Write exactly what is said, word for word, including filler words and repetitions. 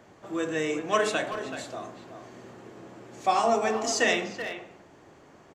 with a motorcycle install. Follow it the same.